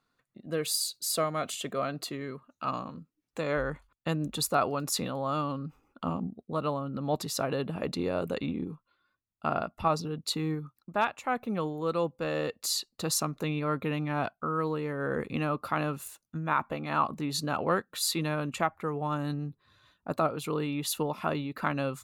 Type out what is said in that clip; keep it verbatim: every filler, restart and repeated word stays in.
there's so much to go into um, there, and just that one scene alone, um, let alone the multi-sided idea that you uh, posited too. Backtracking a little bit to something you were getting at earlier, you know, kind of mapping out these networks, you know, in chapter one, I thought it was really useful how you kind of